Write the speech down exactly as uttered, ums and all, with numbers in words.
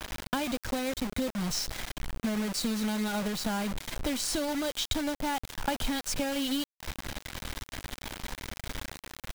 I declare to goodness, murmured Susan on the other side. There's so much to look at, I can't scarcely eat.